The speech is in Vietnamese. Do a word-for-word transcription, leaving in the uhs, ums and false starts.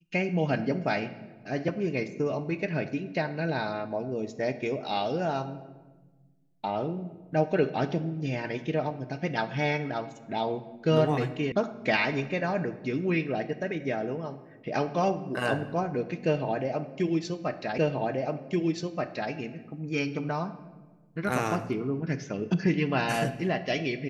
Cái mô hình giống vậy. À, giống như ngày xưa ông biết cái thời chiến tranh đó là mọi người sẽ kiểu ở um, ở đâu có được ở trong nhà này kia đâu ông, người ta phải đào hang, đào đào Đúng kênh này rồi. kia, tất cả những cái đó được giữ nguyên lại cho tới bây giờ đúng không? Thì ông có ông À, có được cái cơ hội để ông chui xuống và trải cơ hội để ông chui xuống và trải nghiệm cái không gian trong đó, nó rất là khó à, chịu luôn á thật sự nhưng mà ý là trải nghiệm thì